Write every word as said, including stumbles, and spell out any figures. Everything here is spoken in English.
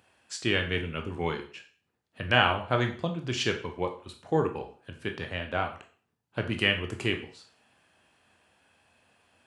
Stiei made another voyage, and now, having plundered the ship of what was portable and fit to hand out, I began with the cables.